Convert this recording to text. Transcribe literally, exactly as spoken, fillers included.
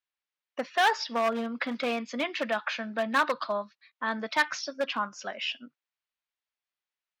The first volume contains an introduction by Nabokov and the text of the translation.